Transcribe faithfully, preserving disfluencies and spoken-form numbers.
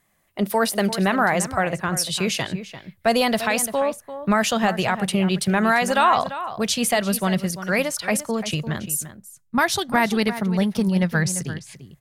and forced them to memorize a part of the Constitution. By the end of high school, Marshall had the opportunity to memorize it all, which he said was one of his greatest high school achievements. Marshall graduated from Lincoln University.